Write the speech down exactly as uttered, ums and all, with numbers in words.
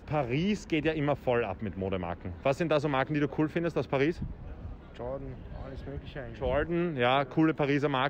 Paris geht ja immer voll ab mit Modemarken. Was sind da so Marken, die du cool findest aus Paris? Jordan, alles Mögliche eigentlich. Jordan, ja, coole Pariser Marken.